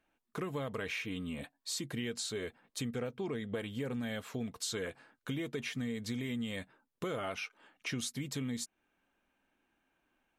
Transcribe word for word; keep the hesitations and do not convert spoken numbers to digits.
Кровообращение, секреция, температура и барьерная функция, клеточное деление, pH, чувствительность